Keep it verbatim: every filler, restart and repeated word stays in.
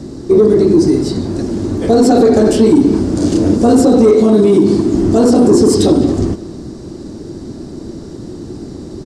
idiomatic usage. Pulse of a country, pulse of the economy, pulse of the system.